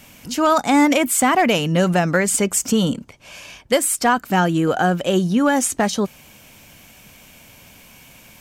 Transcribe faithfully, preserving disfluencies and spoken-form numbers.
Well, and it's Saturday, November sixteenth. The stock value of a U S special